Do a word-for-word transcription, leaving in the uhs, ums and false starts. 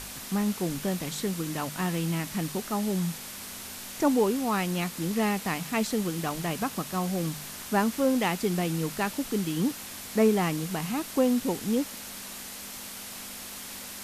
mang cùng tên tại sân vận động Arena thành phố Cao Hùng. Trong buổi hòa nhạc diễn ra tại hai sân vận động Đài Bắc và Cao Hùng, Vạn Phương đã trình bày nhiều ca khúc kinh điển. Đây là những bài hát quen thuộc nhất